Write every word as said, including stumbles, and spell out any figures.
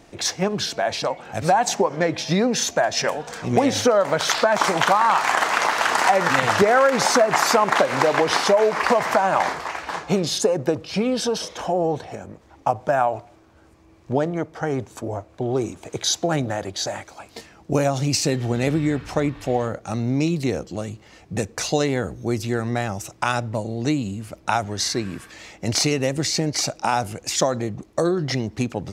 makes him special. Absolutely. That's what makes you special. Amen. We serve a special God. And Amen. Gary said something that was so profound. He said that Jesus told him about when you're prayed for, believe. Explain that exactly. Well, he said, whenever you're prayed for, immediately declare with your mouth, I believe, I receive. And said, ever since I've started urging people to